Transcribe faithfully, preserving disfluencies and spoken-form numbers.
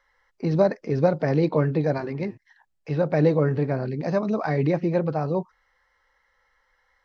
इस बार इस बार पहले ही कॉन्ट्री करा लेंगे. इस बार पहले ही कॉन्ट्री करा लेंगे. अच्छा मतलब आइडिया फिगर बता दो.